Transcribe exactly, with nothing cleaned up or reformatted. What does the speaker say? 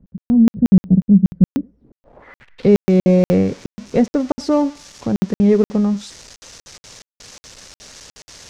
mucho estar con Jesús. Eh, esto pasó cuando tenía yo creo que unos